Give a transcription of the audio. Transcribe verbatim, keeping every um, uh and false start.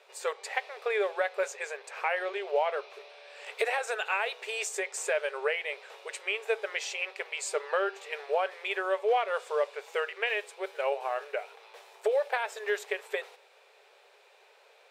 so technically the Reckless is entirely waterproof. It has an I P six seven rating, which means that the machine can be submerged in one meter of water for up to thirty minutes with no harm done. Four passengers can fit